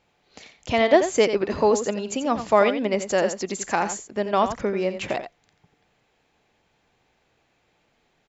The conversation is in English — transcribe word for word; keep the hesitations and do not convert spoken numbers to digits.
Canada said it would host a meeting of foreign ministers to discuss the North Korean threat.